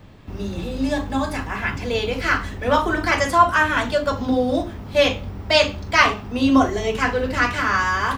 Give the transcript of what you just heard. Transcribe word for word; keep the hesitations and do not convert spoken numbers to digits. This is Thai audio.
มีให้เลือกนอกจากอาหารทะเลด้วยค่ะไม่ว่าคุณลูกค้าจะชอบอาหารเกี่ยวกับหมูเห็ดเป็ดไก่มีหมดเลยค่ะคุณลูกค้าค่ะ